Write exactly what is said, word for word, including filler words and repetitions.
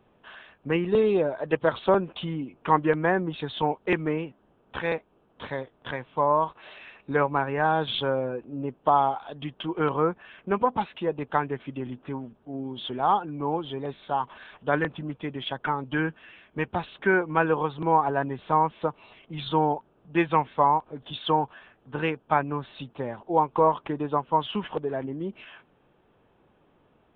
Mais il est euh, des personnes qui, quand bien même ils se sont aimés très, très, très fort, leur mariage euh, n'est pas du tout heureux, non pas parce qu'il y a des cas d'infidélité ou, ou cela, non, je laisse ça dans l'intimité de chacun d'eux, mais parce que malheureusement à la naissance, ils ont des enfants qui sont drépanocytaires, ou encore que des enfants souffrent de l'anémie